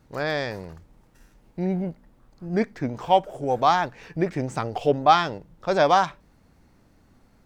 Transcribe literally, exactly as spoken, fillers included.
แม่งนึกถึงครอบครัวบ้างนึกถึงสังคมบ้างเข้าใจป่ะ